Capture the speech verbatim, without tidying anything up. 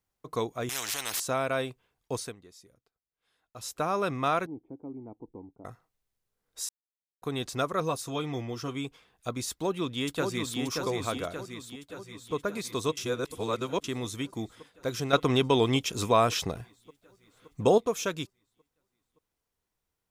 rokov a jeho žena Sáraj osemdesiat. A stále márne čakali na potomka. Konec navrhla svojmu mužovi, aby splodil dieťa s jej slúžkou Hagar. To takisto zodčiaľ pohľad vočiemu zvyku, takže na tom nebolo nič zvláštne. Bol to však ich